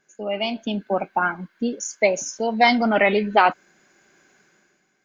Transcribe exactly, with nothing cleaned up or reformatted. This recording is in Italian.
Su eventi importanti, spesso vengono realizzati